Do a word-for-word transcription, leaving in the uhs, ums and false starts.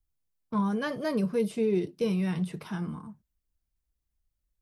哦，那那你会去电影院去看吗？